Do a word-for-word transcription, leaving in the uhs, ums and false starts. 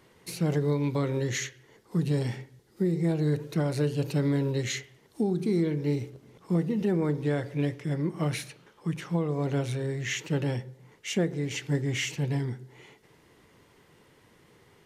Esztergomban is, ugye még előtte az egyetemen is úgy élni, hogy ne mondják nekem azt, hogy hol van az ő Istene, segíts meg Istenem.